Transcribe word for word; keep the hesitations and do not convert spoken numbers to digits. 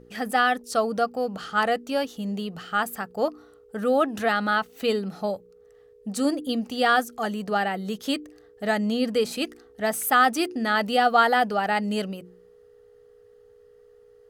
दुई हजार चौधको भारतीय हिन्दी भाषाको रोड ड्रामा फिल्म हो जुन इम्तियाज अलीद्वारा लिखित र निर्देशित र साजिद नादियावालाद्वारा निर्मित।